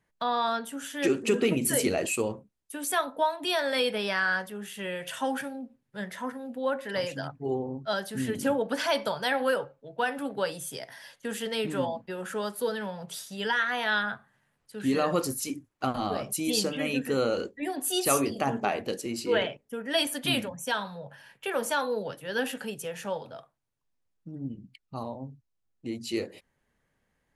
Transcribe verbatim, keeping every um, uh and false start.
呃，就是就就比如说，对你自己对，来说，就像光电类的呀，就是超声，嗯，超声波之超声类的。波，呃，就是其实嗯我不太懂，但是我有我关注过一些，就是那种嗯，比如说做那种提拉呀，就是疲劳或者肌啊、对，机身那一紧致就是个用机胶原器，就是蛋白的这些，对，就是类似这种嗯项目，这种项目我觉得是可以接受的。嗯，好，理解。